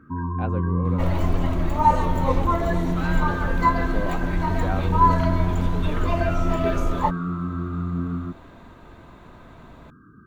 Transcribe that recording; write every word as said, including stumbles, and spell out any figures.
as I grew older. So I had to